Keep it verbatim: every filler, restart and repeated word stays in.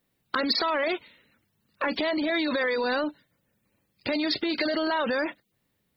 I'm sorry. I can't hear you very well. Can you speak a little louder?